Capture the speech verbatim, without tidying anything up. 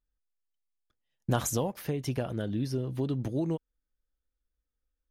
Nach sorgfältiger Analyse wurde Bruno